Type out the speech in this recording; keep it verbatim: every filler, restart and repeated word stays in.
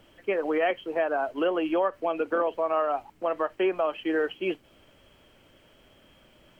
We actually had uh, Lily York, one of the girls on our uh, one of our female shooters. She's